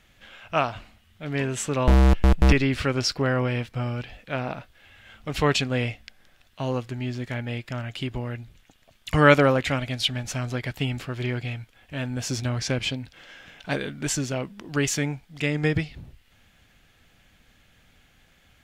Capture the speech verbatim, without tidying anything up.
Ah, I made this little ditty for the square wave mode. Uh, unfortunately, all of the music I make on a keyboard or other electronic instrument sounds like a theme for a video game, and this is no exception. I, this is a racing game, maybe?